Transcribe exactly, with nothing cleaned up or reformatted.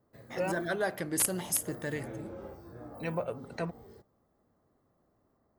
واحد زي ما قال لك كان بيستنى حصة التاريخ دي. يبقى طب